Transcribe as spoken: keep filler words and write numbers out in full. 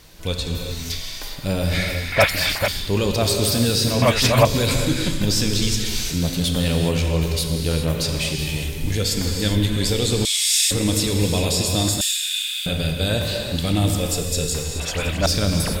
Plačím. Tak, touhle otázku jste mě zase naopak překvapil, musím říct. Na tím jsme ani neuvažovali, to jsme udělali v rámci naší režie. Úžasný, já vám děkuji za rozhovor. Informací o Global Assistance na w w w tečka dvanáct dvacet tečka cz.